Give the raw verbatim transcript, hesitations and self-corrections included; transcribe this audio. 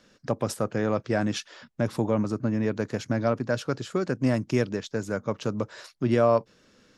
tapasztalatai alapján is megfogalmazott nagyon érdekes megállapításokat, és föltett néhány kérdést ezzel kapcsolatban. Ugye a